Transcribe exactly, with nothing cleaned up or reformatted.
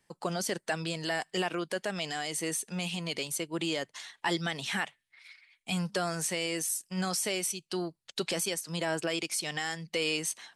Conocer también la, la ruta también a veces me genera inseguridad al manejar. Entonces, no sé si tú, tú qué hacías, tú mirabas la dirección antes